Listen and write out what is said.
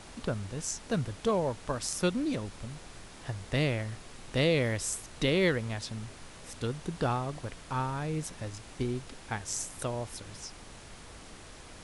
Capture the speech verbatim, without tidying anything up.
He'd done this, then the door burst suddenly open, and there, there, staring at him, stood the dog with eyes as big as saucers.